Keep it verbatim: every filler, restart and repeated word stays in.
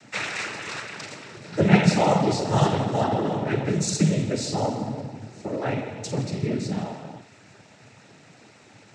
The next stop is London Wall. I've been singing this song for like twenty years now.